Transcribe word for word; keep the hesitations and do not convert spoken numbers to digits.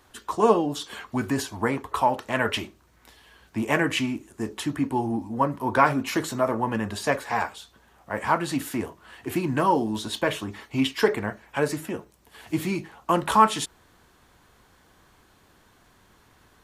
close with this rape cult energy. The energy that two people, who, one a guy who tricks another woman into sex has. Right? How does he feel? If he knows, especially, he's tricking her, how does he feel? If he unconsciously